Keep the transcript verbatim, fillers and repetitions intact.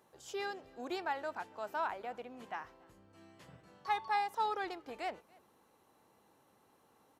쉬운 우리말로 바꿔서 알려드립니다. 팔십팔 서울올림픽은